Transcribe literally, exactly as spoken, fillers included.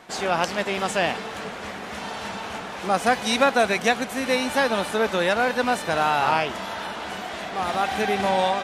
試は始めていません。まあさっき井端で逆ついでインサイドのストレートをやられてますから、はい、まあバッテリーも